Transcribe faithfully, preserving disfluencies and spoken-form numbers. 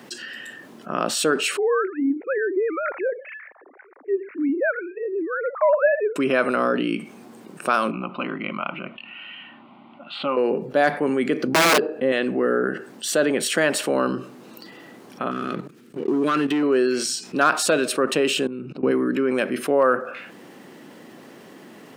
uh, search for if we haven't already found the player game object. So back when we get the bullet and we're setting its transform, uh, what we want to do is not set its rotation the way we were doing that before.